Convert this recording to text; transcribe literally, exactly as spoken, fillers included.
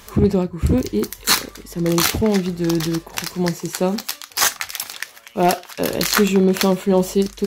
Full Metal Rakuchou et euh, ça m'a donné trop envie de, de recommencer ça. Voilà, euh, est-ce que je me fais influencer